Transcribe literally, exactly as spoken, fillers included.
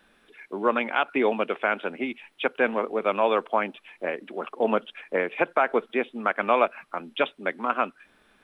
running at the Omagh defence, and he chipped in with, with another point. Uh, with Omagh uh, hit back with Jason McAnulla and Justin McMahon.